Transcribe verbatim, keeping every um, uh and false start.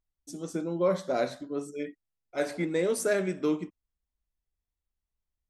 se você não gostar. Acho que você, acho que nem o servidor que